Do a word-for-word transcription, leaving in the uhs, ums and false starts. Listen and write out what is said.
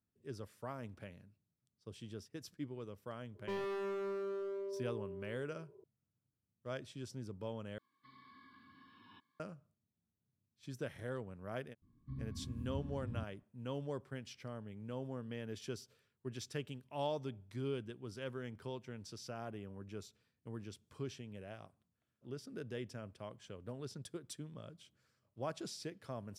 is a frying pan. So she just hits people with a frying pan. It's the other one, Merida, right? She just needs a bow and arrow. She's the heroine, right? And it's no more knight, no more Prince Charming, no more men. It's just, we're just taking all the good that was ever in culture and society, and we're just and we're just pushing it out. Listen to a daytime talk show. Don't listen to it too much. Watch a sitcom and